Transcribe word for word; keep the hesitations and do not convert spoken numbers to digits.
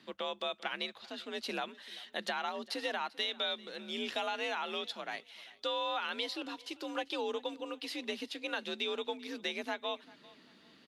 ছোট প্রাণীর কথা শুনেছিলাম যারা হচ্ছে যে রাতে নীল কালারের আলো ছড়ায়। তো আমি আসলে ভাবছি তোমরা কি ওরকম কোনো কিছু দেখেছো কিনা, যদি ওরকম কিছু দেখে থাকো